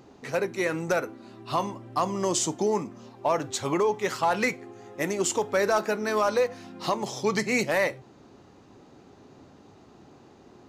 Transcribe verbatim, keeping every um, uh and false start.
घर के अंदर हम अमन और सुकून और झगड़ों के खालिक यानी उसको पैदा करने वाले हम खुद ही हैं।